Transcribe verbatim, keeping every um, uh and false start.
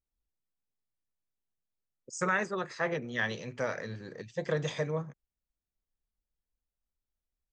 بس انا عايز اقول لك حاجه، ان يعني انت ال- الفكره دي حلوه.